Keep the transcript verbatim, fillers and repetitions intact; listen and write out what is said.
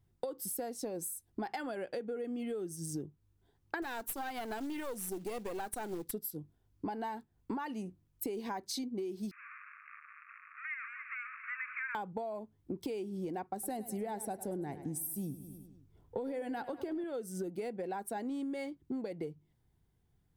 otu Celsius ma e nwere obere mmiri ozuzo. A na-atụ anya na mmiri ozuzo ga-ebelata n'ụtụtụ mana maliteghachi n'ehihie abụọ nke ehihie na pasentị iri asatọ na isii. Ohere na oke mmiri ozuzo ga-ebelata n'ime mgbede